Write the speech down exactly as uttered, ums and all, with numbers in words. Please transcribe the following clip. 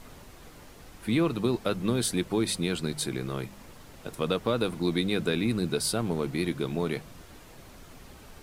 Фьорд был одной слепой снежной целиной, от водопада в глубине долины до самого берега моря.